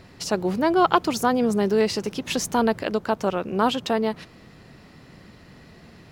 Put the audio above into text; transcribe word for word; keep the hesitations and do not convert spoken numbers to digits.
głównego, a tuż za nim znajduje się taki przystanek Edukator na życzenie.